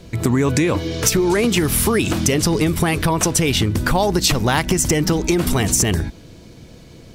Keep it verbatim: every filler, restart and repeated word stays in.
Like the real deal. To arrange your free dental implant consultation, call the Chilacas Dental Implant Center.